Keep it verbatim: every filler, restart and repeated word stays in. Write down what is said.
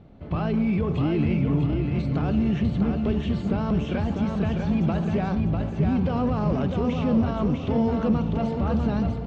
По ее велению стали жить мы по часам, жрать и согибаться. И давала теща нам толком отоспаться.